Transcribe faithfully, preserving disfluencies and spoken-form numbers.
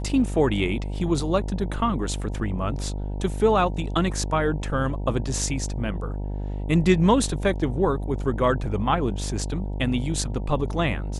nineteen forty-eight, he was elected to Congress for three months to fill out the unexpired term of a deceased member, and did most effective work with regard to the mileage system and the use of the public lands.